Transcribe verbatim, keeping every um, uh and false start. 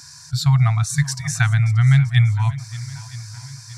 Episode number sixty-seven, Women in Work.